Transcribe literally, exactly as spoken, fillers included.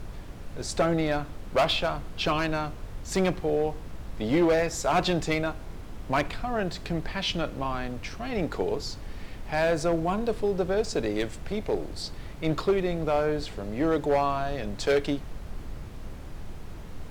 Estonia, Russia, China, Singapore, the U S, Argentina. My current Compassionate Mind training course has a wonderful diversity of peoples, including those from Uruguay and Turkey.